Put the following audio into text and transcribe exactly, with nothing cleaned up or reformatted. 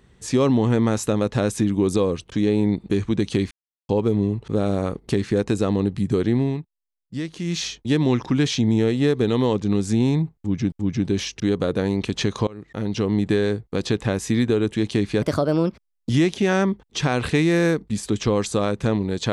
بسیار مهم هستن و تاثیرگذار توی این بهبود کیفیت خوابمون و کیفیت زمان بیداریمون. یکیش یه مولکول شیمیایی به نام آدنوزین وجود وجودش توی بدن، این که چه کار انجام میده و چه تأثیری داره توی کیفیت خوابمون. یکی هم چرخه بیست و چهار ساعتمونه،